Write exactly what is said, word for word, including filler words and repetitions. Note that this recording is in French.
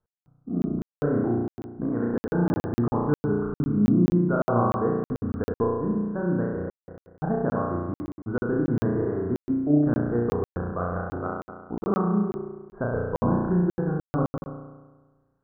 d'impôts. Mais avec le temps, l'agriculture a pris mis d'avant-prêt qui ne fait pas une scène d'intérêt. Avec la banque ici, vous obtenez des intérêts élevés, aucun frais sur votre bancaire courant. Autrement dit, ça fait pas mal plus de